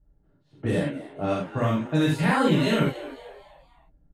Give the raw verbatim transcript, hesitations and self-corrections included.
band uh, from an Italian immigrant.